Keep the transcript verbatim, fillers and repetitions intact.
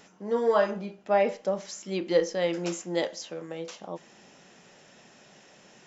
No, I'm deprived of sleep. That's why I miss naps from my child.